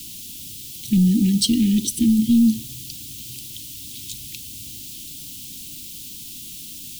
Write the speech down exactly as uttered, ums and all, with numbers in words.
I might want to add something.